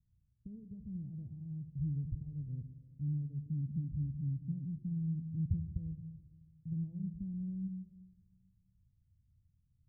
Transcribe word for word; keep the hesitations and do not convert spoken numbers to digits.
There were definitely other allies who were part of it. I know that someone came from the Thomas Merton Center in Pittsburgh, the Mullins family,